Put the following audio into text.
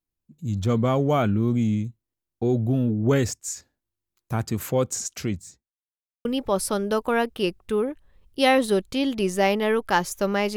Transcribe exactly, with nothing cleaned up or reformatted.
ìjọba wà lórí ogún West thirty-fourth Street. আপুনি পচন্দ কৰা কে'কটোৰ ইয়াৰ জটিল ডিজাইন আৰু কাষ্টমাইজেশ্যন